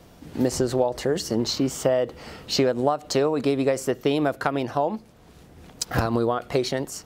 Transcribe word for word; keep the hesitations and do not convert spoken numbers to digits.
Missus Walters, and she said she would love to. We gave you guys the theme of coming home. Um, we want patients